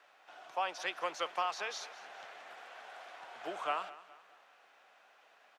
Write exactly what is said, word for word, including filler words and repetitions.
Fine sequence of passes. Bucha.